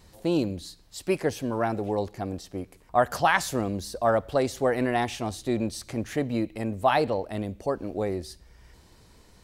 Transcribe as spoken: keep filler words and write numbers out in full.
themes. Speakers from around the world come and speak. Our classrooms are a place where international students contribute in vital and important ways.